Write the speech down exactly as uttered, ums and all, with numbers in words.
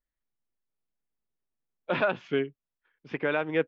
Ah, sim. Você quer olhar a minha